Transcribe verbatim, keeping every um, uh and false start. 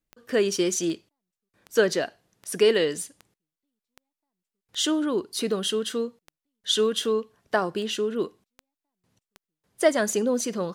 刻意学习，作者 Scalers。 输入驱动输出，输出倒逼输入。在讲行动系统